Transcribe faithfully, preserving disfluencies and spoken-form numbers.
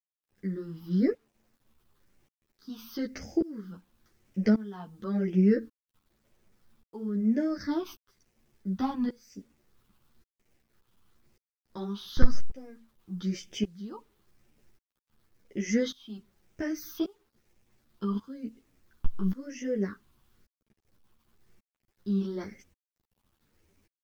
Le vieux qui se trouve dans la banlieue au nord-est d'Annecy. En sortant du studio, je suis passé rue Vaugelas. Il